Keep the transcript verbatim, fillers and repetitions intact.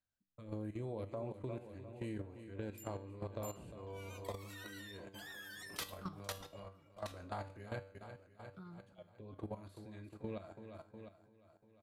呃，以我当初的成绩，我觉得差不多到时候毕业，找一个呃二本大学，差不多读完四年出来，出来，出来。